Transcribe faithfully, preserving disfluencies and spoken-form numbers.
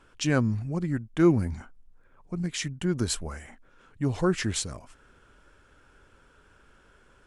Jim, what are you doing? What makes you do this way? You'll hurt yourself.